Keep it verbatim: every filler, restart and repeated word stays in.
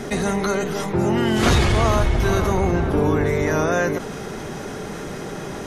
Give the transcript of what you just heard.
உன்னை பார்த்ததும்